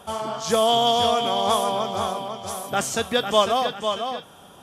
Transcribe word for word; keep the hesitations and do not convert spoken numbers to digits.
جانانم. دست بیاد بالا.